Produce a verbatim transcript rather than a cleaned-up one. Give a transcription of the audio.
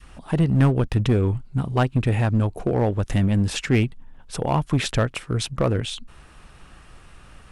I didn't know what to do, not liking to have no quarrel with him in the street, so off we starts for his brother's.